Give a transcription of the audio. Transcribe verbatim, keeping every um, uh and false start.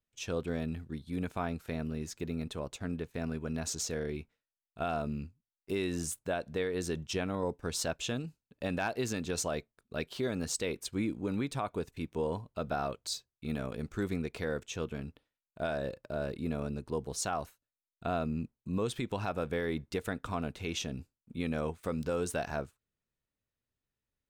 children, reunifying families, getting into alternative family when necessary, um, is that there is a general perception, and that isn't just like like here in the States. We when we talk with people about, you know, improving the care of children, uh, uh, you know, in the global South, um, most people have a very different connotation, you know, from those that have